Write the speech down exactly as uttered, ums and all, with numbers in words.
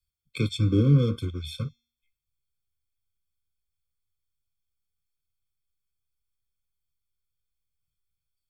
걔 지금 뭐뭐 들고 있어?